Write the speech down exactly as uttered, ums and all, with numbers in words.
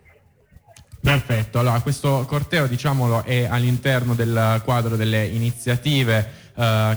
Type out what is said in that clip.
Perfetto, allora questo corteo, diciamolo, è all'interno del quadro delle iniziative eh,